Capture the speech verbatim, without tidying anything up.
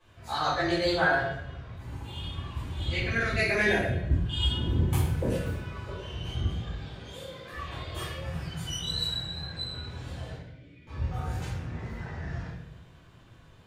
हां कंडी नहीं मारा एक मिनट रुके एक मिनट